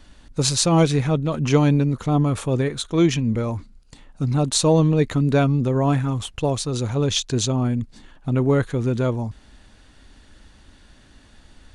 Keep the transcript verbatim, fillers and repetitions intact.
The Society had not joined in the clamour for the Exclusion Bill, and had solemnly condemned the Rye House plot as a hellish design and a work of the devil.